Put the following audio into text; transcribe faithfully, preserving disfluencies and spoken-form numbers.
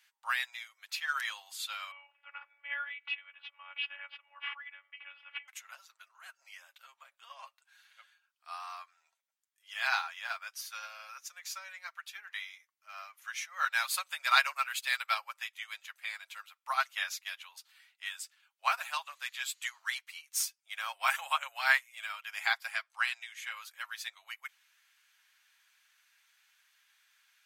brand new material, so they're not married to it as much. They have some more freedom because the future hasn't been written yet. Oh my god. Yep. Um, yeah, yeah, that's uh, that's an exciting opportunity uh, for sure. Now, something that I don't understand about what they do in Japan in terms of broadcast schedules is why the hell don't they just do repeats? You know, why, why, why, you know, do they have to have brand new shows every single week?